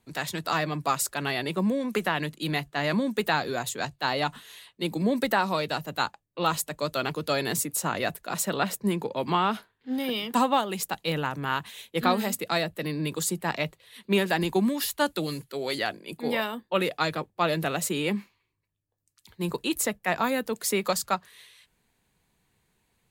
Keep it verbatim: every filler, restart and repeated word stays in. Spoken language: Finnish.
tässä nyt aivan paskana ja niin kuin mun pitää nyt imettää ja mun pitää yösyöttää ja niin kuin mun pitää hoitaa tätä lasta kotona, kun toinen sitten saa jatkaa sellaista niin kuin omaa niin. tavallista elämää. Ja kauheasti mm. ajattelin niin kuin sitä, että miltä niin kuin musta tuntuu ja niin kuin oli aika paljon tällaisia niin kuin itsekkäin ajatuksia, koska